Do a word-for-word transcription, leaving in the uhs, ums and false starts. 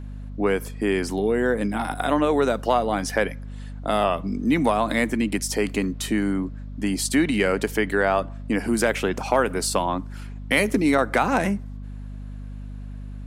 with his lawyer, and I, I don't know where that plot line is heading. Um, meanwhile, Anthony gets taken to the studio to figure out, you know, who's actually at the heart of this song. Anthony, our guy,